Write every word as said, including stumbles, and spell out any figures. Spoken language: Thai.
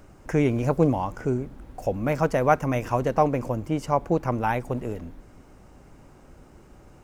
คืออย่างนี้ครับคุณหมอคือผมไม่เข้าใจว่าทำไมเขาจะต้องเป็นคนที่ชอบพูดทำร้ายคนอื่น